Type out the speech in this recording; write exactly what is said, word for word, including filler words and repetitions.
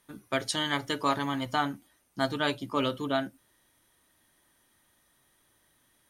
Pertsonen arteko harremanetan, naturarekiko loturan...